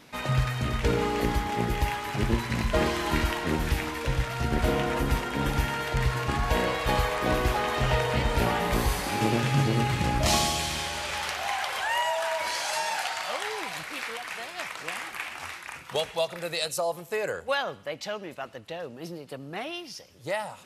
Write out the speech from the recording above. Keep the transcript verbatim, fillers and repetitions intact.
Well, welcome to the Ed Sullivan Theater. Well, they told me about the Dome. Isn't it amazing? Yeah.